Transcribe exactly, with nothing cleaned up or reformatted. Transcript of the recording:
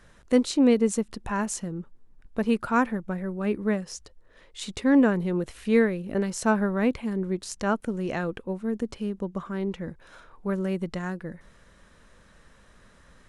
Then she made as if to pass him, but he caught her by her white wrist. She turned on him with fury, and I saw her right hand reach stealthily out over the table behind her, where lay the dagger.